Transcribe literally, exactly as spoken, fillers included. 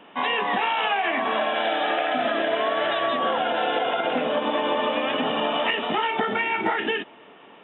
It's time! It's time for Bam versus